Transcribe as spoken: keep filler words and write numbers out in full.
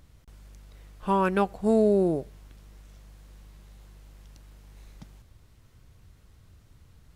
ฮอนกฮูก